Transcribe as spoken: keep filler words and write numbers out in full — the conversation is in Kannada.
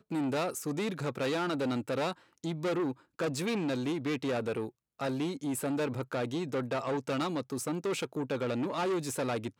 ನಿಂದ ಸುದೀರ್ಘ ಪ್ರಯಾಣದ ನಂತರ ಇಬ್ಬರೂ ಕಜ್ವೀನ್ನಲ್ಲಿ ಭೇಟಿಯಾದರು, ಅಲ್ಲಿ ಈ ಸಂದರ್ಭಕ್ಕಾಗಿ ದೊಡ್ಡ ಔತಣ ಮತ್ತು ಸಂತೋಷಕೂಟಗಳನ್ನು ಆಯೋಜಿಸಲಾಗಿತ್ತು.